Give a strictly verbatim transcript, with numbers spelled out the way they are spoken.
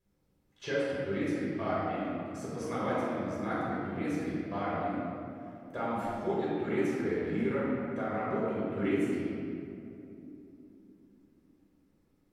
частью турецкой армии, с опознавательными знаками турецкой армии. Там входит турецкая лира, там работают турецкие